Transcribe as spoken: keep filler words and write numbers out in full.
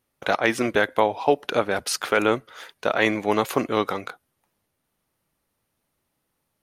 der Eisenbergbau Haupterwerbsquelle der Einwohner von Irrgang.